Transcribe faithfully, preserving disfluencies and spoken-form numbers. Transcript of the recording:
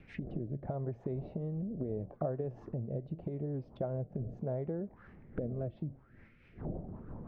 features a conversation with artists and educators Jonathan Snyder, Ben Leshy.